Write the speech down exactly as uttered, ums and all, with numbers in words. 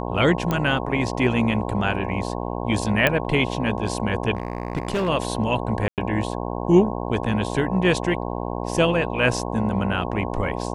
Large monopolies dealing in commodities use an adaptation of this method to kill off small competitors who, within a certain district, sell at less than the monopoly price.